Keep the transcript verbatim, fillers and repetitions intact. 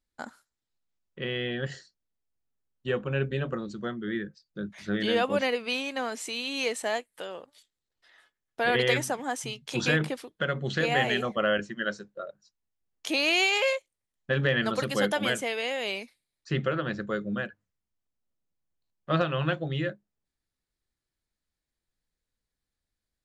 Ah, Eh, yo iba a poner vino, pero no se pueden bebidas. Entonces se yo viene iba el a postre. poner vino, sí, exacto. Pero ahorita que Eh, estamos así, ¿qué, qué, puse, qué, fu- pero puse qué hay? veneno para ver si me la aceptabas. ¿Qué? El veneno No, se porque eso puede también comer. se bebe. Sí, pero también se puede comer. O sea, no es una comida.